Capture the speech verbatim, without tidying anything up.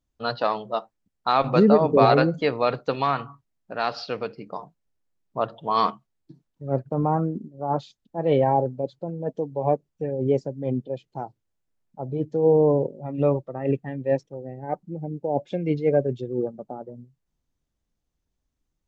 ना चाहूंगा। आप जी बताओ बिल्कुल, भारत आइए। के वर्तमान राष्ट्रपति कौन? वर्तमान। वर्तमान राष्ट्र, अरे यार बचपन में तो बहुत ये सब में इंटरेस्ट था। अभी तो हम लोग पढ़ाई लिखाई में व्यस्त हो गए हैं। आप हमको ऑप्शन दीजिएगा तो जरूर हम बता देंगे।